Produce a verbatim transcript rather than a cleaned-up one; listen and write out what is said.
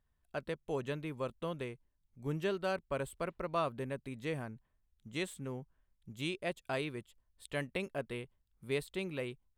ਅਤੇ ਭੋਜਨ ਦੀ ਵਰਤੋਂ ਦੇ ਗੁੰਝਲਦਾਰ ਪਰਸਪਰ ਪ੍ਰਭਾਵ ਦੇ ਨਤੀਜੇ ਹਨ, ਜਿਸ ਨੂੰ ਜੀ ਐੱਚ ਆਈ ਵਿੱਚ ਸਟੰਟਿੰਗ ਅਤੇ ਵੇਸਟਿੰਗ ਲਈ